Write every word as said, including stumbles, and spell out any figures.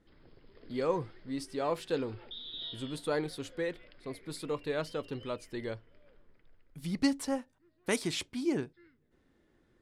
Yo, wie ist die Aufstellung? Wieso bist du eigentlich so spät? Sonst bist du doch der Erste auf dem Platz, Digga. Wie bitte? Welches Spiel?